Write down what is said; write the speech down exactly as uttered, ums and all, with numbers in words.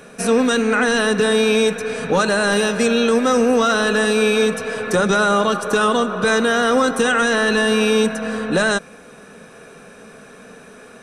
من عاديت ولا يذل من واليت تباركت ربنا وتعاليت لا